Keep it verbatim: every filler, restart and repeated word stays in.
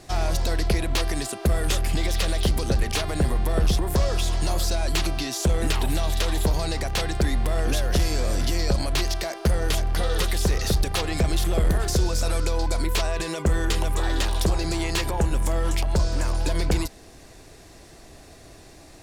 thirty K to Birkin, it's a purse. Niggas cannot keep up like they driving in reverse. Reverse. North side, you could get served. The North thirty-four hundred got thirty-three birds. Yeah, yeah, my bitch got curves. Percocets, the codeine got me slurred. Suicidal dough got me fired in a bird. twenty million nigga on the verge. Let me get